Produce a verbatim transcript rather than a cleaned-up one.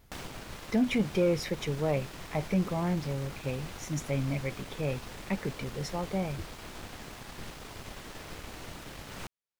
Don't you dare switch away. I think limes are okay, since they never decay. I could do this all day.